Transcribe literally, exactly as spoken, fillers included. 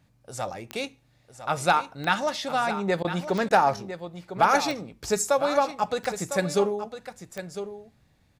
za lajky a za nahlašování nevhodných komentářů. Vážení, představuji vám aplikaci cenzorů,